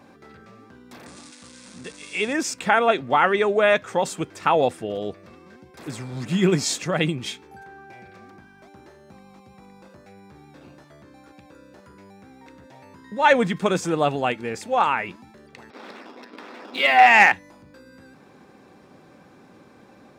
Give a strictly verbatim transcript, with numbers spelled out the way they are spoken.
It is kind of like WarioWare crossed with Towerfall. It's really strange. Why would you put us in a level like this? Why? Yeah!